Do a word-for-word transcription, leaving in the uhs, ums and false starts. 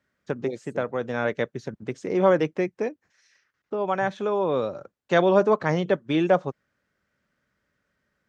Episode দেখছি, দেখছেন। তারপরের দিন আরেক এপিসোড দেখছি। এইভাবে দেখতে, দেখতে তো মানে আসলেও কেবল হয়তোবা কাহিনীটা বিল্ড আপ হত